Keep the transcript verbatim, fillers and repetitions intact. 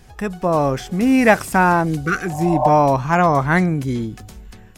که باش میرقصند بعضی با هر آهنگی،